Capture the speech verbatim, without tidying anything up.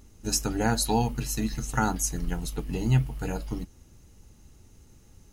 Предоставляю слово представителю Франции для выступления по порядку ведения.